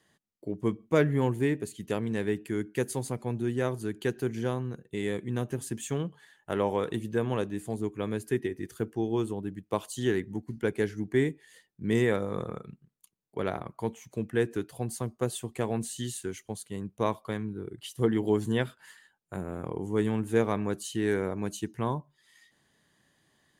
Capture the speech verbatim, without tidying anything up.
qu'on peut pas lui enlever parce qu'il termine avec, heu, quatre cent cinquante-deux yards, heu, quatre touchdowns et heu, une interception. Alors, heu, évidemment, la défense d'Oklahoma State a été très poreuse en début de partie avec beaucoup de plaquages loupés, mais heu, voilà, quand tu complètes trente-cinq passes sur quarante-six, heu, je pense qu'il y a une part quand même de qui doit lui revenir. Heu, voyons le verre à moitié, heu, à moitié plein.